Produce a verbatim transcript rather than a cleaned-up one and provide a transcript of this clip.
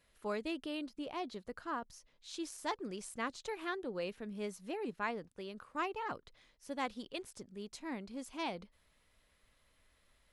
Before they gained the edge of the copse, she suddenly snatched her hand away from his very violently and cried out, so that he instantly turned his head.